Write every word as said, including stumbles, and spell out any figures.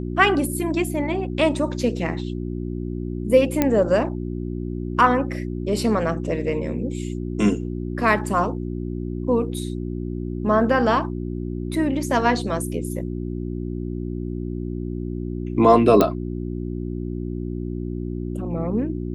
Hangi simge seni en çok çeker? Zeytin dalı, ank, yaşam anahtarı deniyormuş. Hı. Kartal, kurt, mandala, tüylü savaş maskesi. Mandala. Tamam.